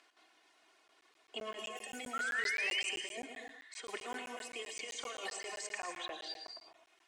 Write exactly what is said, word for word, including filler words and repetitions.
Immediatament després de l'accident, s'obrí una investigació sobre les seves causes.